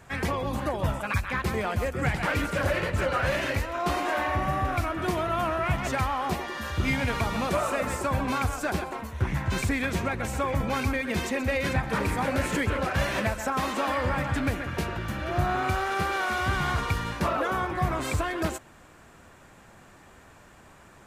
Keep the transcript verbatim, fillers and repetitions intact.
Closed doors, and I got me a hit record. I used to hate it till I hate it. Oh, and I'm doing all right, y'all. Even if I must say so myself. You see, this record sold one million ten days after it was on the street, and that sounds all right to me.